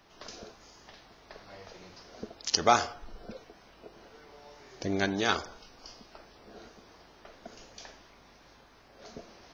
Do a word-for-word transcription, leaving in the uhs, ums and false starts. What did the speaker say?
Coba dengannya